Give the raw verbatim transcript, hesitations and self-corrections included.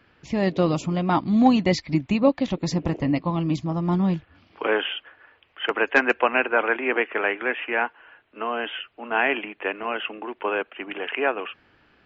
de todos, un lema muy descriptivo. ¿Qué es lo que se pretende con el mismo, don Manuel? Pues se pretende poner de relieve que la Iglesia no es una élite, no es un grupo de privilegiados,